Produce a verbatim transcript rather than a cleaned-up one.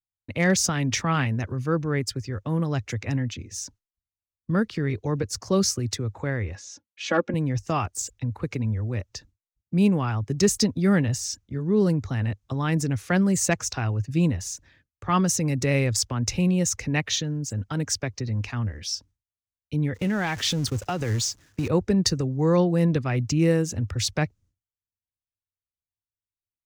an air sign trine that reverberates with your own electric energies. Mercury orbits closely to Aquarius, sharpening your thoughts and quickening your wit. Meanwhile, the distant Uranus, your ruling planet, aligns in a friendly sextile with Venus, promising a day of spontaneous connections and unexpected encounters. In your interactions with others, be open to the whirlwind of ideas and perspectives.